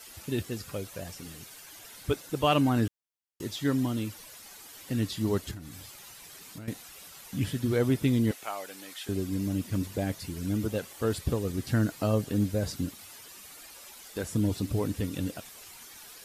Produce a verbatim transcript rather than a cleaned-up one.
It is quite fascinating. But the bottom line is, it's your money and it's your terms, right? You should do everything in your power to make sure that your money comes back to you. Remember that first pillar, return of investment. That's the most important thing. And